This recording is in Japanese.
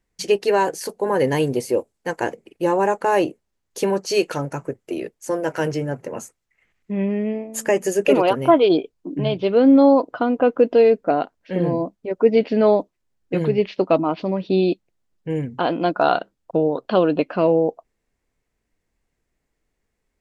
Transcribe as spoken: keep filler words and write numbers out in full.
刺激はそこまでないんですよ。なんか柔らかい気持ちいい感覚っていう、そんな感じになってます。うーん。使い続でもやっぱけるとね。りね、うん、自分の感覚というか、うん、その翌日の、翌うん、日とかまあその日、うん、あ、なんかこうタオルで顔を